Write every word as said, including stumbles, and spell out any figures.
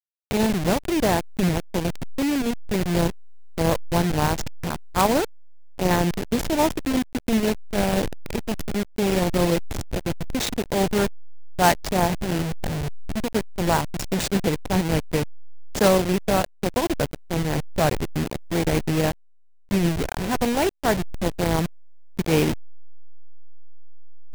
And welcome back to Marcellus Community Radio for one last half hour. And this will also be in keeping with uh, April Tuesday, although it's, it's officially over. But uh, hey, uh, I think it's a laugh, especially at a time like this. So we thought, for both of us, and I thought it would be a great idea to have a lighthearted program today.